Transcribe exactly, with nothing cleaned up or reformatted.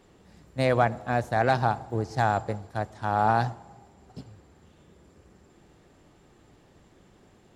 ในวันอาสาฬหบูชาเป็นคาถา